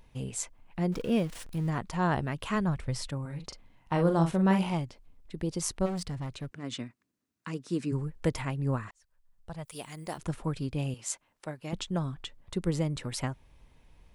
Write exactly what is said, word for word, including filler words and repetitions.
and if, in that time, I cannot restore it, I will offer my head to be disposed of at your pleasure. I give you the time you ask, but at the end of the forty days, forget not to present yourself.